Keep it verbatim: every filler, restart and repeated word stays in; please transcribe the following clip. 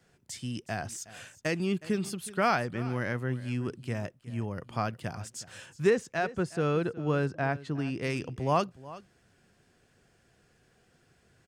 T S. And you can subscribe in wherever you get your podcasts. This episode was actually a blog